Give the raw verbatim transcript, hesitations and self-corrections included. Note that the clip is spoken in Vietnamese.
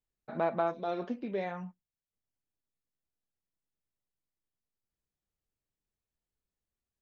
bà bà bà có thích Big Bang không?